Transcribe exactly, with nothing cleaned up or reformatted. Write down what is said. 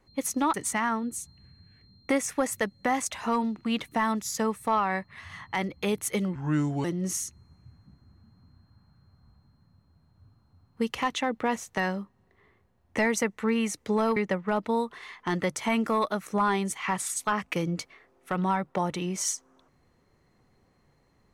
It's not as it sounds. This was the best home we'd found so far, and it's in ruins. We catch our breath, though. There's a breeze blowing through the rubble, and the tangle of lines has slackened from our bodies.